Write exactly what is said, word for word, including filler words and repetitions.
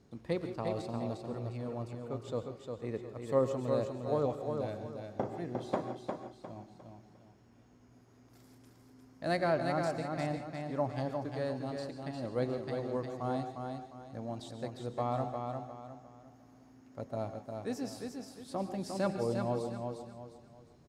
some paper towels. I'm going to put them here once we cook, so they absorb some of the oil from the fritters. So. And I got a non-stick pan. You don't have to get a non-stick pan. A regular pan will work fine. They won't stick to the bottom. But uh, this is this is something simple, you know.